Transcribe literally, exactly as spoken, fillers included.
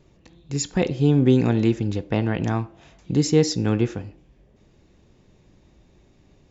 despite him being on leave in Japan right now this year's no different